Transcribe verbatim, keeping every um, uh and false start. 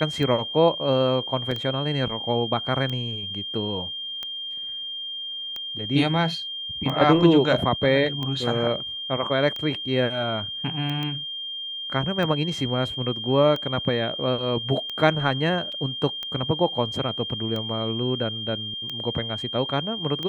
kan si rokok eh, konvensionalnya nih, rokok bakarnya nih gitu. Jadi Iya Mas, pindah aku dulu juga ke vape, lagi ke berusaha. rokok elektrik ya. Mm-mm. Karena memang ini sih Mas, menurut gua kenapa ya, eh, bukan hanya untuk kenapa gua concern atau peduli sama lu dan dan gua pengen ngasih tahu karena menurut gua